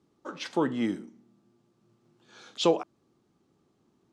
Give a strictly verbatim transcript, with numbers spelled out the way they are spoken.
for you. So